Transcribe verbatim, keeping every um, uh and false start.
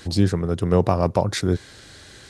机什么的就没有办法保持的。